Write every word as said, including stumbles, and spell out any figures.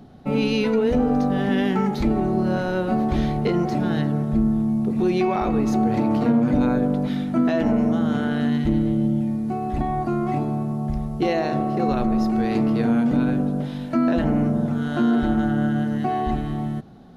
We will turn to love in time, but will you always break your heart and mine? Yeah, you'll always break your heart and mine.